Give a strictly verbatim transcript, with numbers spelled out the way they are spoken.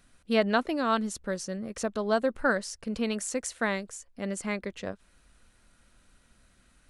He had nothing on his person except a leather purse containing six francs and his handkerchief.